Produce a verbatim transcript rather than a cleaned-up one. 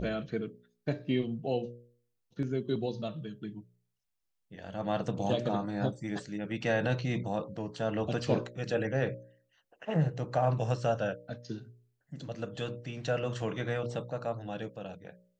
है यार फिर कि ऑफिस से कोई बॉस डांट दे अपने को। यार हमारा तो क्या बहुत करें। काम है यार सीरियसली। अभी क्या है ना कि बहुत दो चार लोग तो अच्छा। छोड़ के चले गए। तो काम बहुत ज्यादा है। अच्छा। मतलब जो तीन चार लोग छोड़ के गए उन सबका काम हमारे ऊपर आ गया है।